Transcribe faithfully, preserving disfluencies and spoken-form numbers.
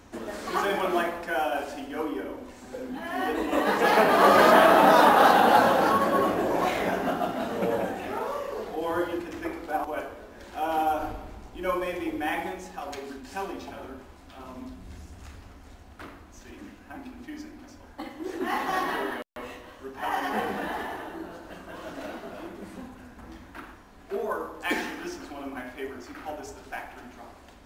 Does anyone like uh, to yo-yo? Or you can think about what, uh, you know, maybe magnets, how they repel each other. Um, let's see, I'm confusing myself. Repelling. Or, actually, this is one of my favorites. He called this the factory drop.